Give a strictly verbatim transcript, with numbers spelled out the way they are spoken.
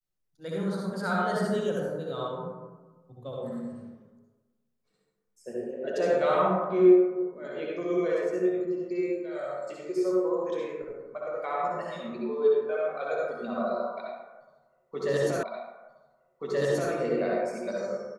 लेकिन वो सबके सामने ऐसे नहीं कर सकते गाँव हुक्का हुक्का। सही है। अच्छा, गांव के एक दो लोग ऐसे भी होंगे जिनके जिनके सब बहुत मतलब कॉमन नहीं होंगे, वो एकदम अलग दुनिया वाला होगा, कुछ ऐसा कुछ ऐसा भी है क्या किसी का सब?